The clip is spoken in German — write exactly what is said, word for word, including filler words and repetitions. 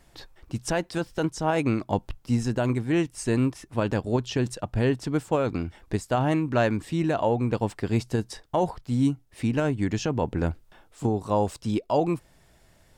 Die Zeit wird dann zeigen, ob diese dann gewillt sind, Walter Rothschilds Appell zu befolgen. Bis dahin bleiben viele Augen darauf gerichtet, auch die vieler jüdischer Bobble. Worauf die Augen